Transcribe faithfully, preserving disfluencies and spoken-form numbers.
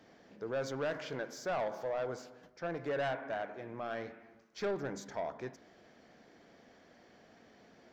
The resurrection itself, well, I was trying to get at that in my children's talk. It's